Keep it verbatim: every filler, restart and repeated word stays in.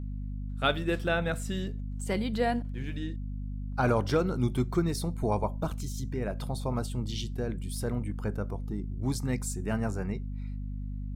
Ravi d'être là, merci. Salut John. Salut Julie. Alors John, nous te connaissons pour avoir participé à la transformation digitale du salon du prêt-à-porter Who's Next ces dernières années.